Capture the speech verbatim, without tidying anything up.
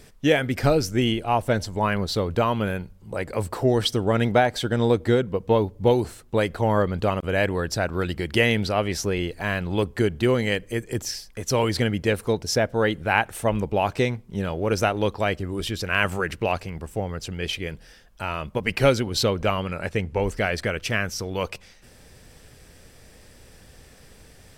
Yeah, and because the offensive line was so dominant, like, of course the running backs are going to look good, but both, both Blake Corum and Donovan Edwards had really good games, obviously, and look good doing it. it it's it's always going to be difficult to separate that from the blocking. You know, what does that look like if it was just an average blocking performance from Michigan? Um, but because it was so dominant, I think both guys got a chance to look